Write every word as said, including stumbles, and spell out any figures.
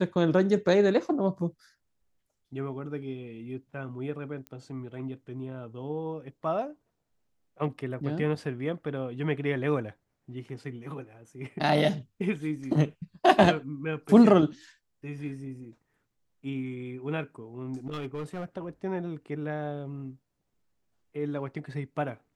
con el Ranger para ir de lejos nomás, pues. Yo me acuerdo que yo estaba muy R P, entonces mi Ranger tenía dos espadas, aunque las cuestiones no servían, pero yo me creía Legolas. Y dije, soy Legolas, así. Ah, ya. sí, sí. me, me Full roll. Sí, sí, sí, sí. Y un arco. Un... No, ¿cómo se llama esta cuestión? El que es la... Es la cuestión que se dispara.